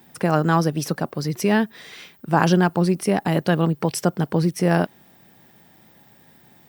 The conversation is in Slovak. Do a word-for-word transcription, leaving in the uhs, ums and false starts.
ale naozaj vysoká pozícia, vážená pozícia a je to aj veľmi podstatná pozícia.